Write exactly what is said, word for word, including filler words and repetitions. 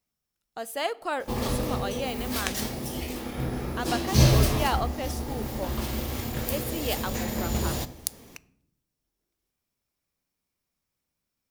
Osei kor nsuma oye ne maame. Abaka ne obi a ope school kọ. Esi ye akokrapa.